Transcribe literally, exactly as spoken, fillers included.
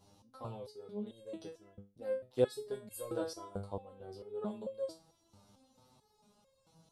kalmaması lazım. Onu iyi denk getirmek. Yani gerçekten güzel derslerden kalman lazım. Öyle random dersler